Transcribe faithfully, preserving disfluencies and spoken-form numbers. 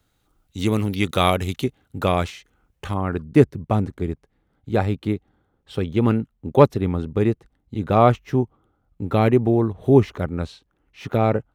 یِمن ہُند یہِ گاڈ ہیکہِ گاش ٹھانڈ دِتھ بند کٔرِتھ یا ہیکہِ سۅ یِمن گۅژرِ منز بٔرِتھ۔ یہِ گاش چھُ گاڈِ بول ہوش کرنس، شِکار